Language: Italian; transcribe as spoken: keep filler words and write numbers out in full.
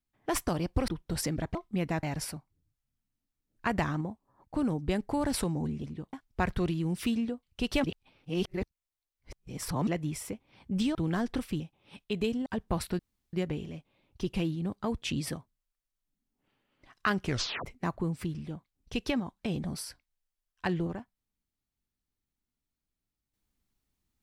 La storia per tutto sembra però mi è da verso. Adamo conobbe ancora sua moglie, partorì un figlio che chiamò e la disse Dio un altro figlio ed ella al posto di Abele che Caino ha ucciso. Anche nacque un figlio che chiamò Enos. Allora